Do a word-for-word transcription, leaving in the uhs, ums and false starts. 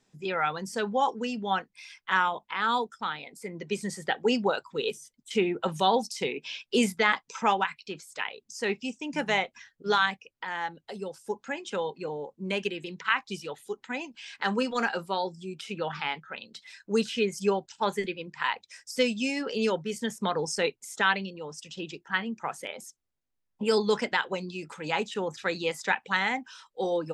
zero. And so what we want our, our clients and the businesses that we work with to evolve to is that proactive state. So if you think of it like um, your footprint, your, your negative impact is your footprint, and we want to evolve you to your handprint, which is your positive impact. So you in your business model, so starting in your strategic planning process, you'll look at that when you create your three-year strat plan or your